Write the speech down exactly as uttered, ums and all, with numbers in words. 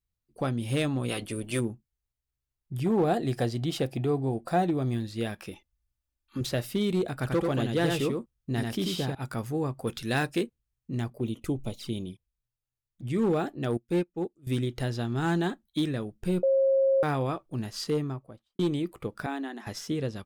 kwa mihemo ya juu juu. Jua likazidisha kidogo ukali wa mionzi yake. Msafiri akatokwa na jasho na kisha akavua koti lake na kulitupa chini. Jua na upepo vilitazamana, ila upepo kawa unasema kwa chini kutokana na hasira za